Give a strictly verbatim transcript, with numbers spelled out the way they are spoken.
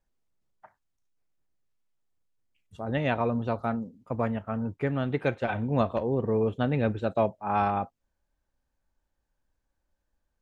Soalnya ya kalau misalkan kebanyakan game nanti kerjaanku nggak keurus, nanti nggak bisa top up.